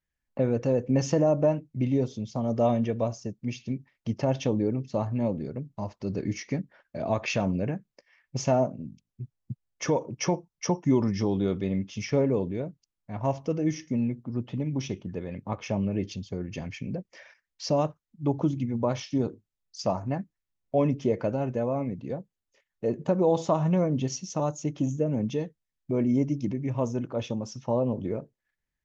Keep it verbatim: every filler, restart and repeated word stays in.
Evet, evet. Mesela ben biliyorsun sana daha önce bahsetmiştim. Gitar çalıyorum, sahne alıyorum haftada üç gün e, akşamları. Mesela çok çok çok yorucu oluyor benim için. Şöyle oluyor. Yani haftada üç günlük rutinim bu şekilde benim. Akşamları için söyleyeceğim şimdi. Saat dokuz gibi başlıyor sahnem. on ikiye kadar devam ediyor. E, tabii o sahne öncesi saat sekizden önce böyle yedi gibi bir hazırlık aşaması falan oluyor.